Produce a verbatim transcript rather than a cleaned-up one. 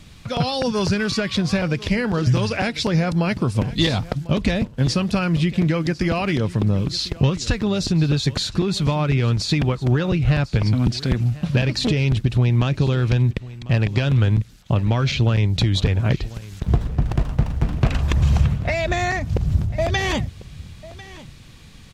All of those intersections have the cameras. Those actually have microphones. Yeah. Okay. And sometimes you can go get the audio from those. Well, let's take a listen to this exclusive audio and see what really happened. So unstable. That exchange between Michael Irvin and a gunman on Marsh Lane Tuesday night. Hey, man. Hey, man.